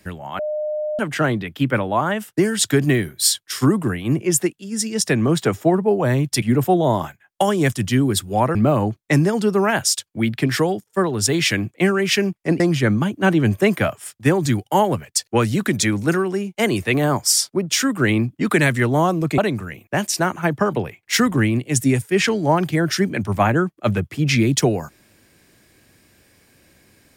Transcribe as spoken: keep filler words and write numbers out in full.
your lawn of trying to keep it alive, there's good news. TruGreen is the easiest and most affordable way to beautiful lawn. All you have to do is water and mow, and they'll do the rest. Weed control, fertilization, aeration, and things you might not even think of. They'll do all of it, while you can do literally anything else. With TruGreen, you can have your lawn looking budding green. That's not hyperbole. TruGreen is the official lawn care treatment provider of the P G A Tour.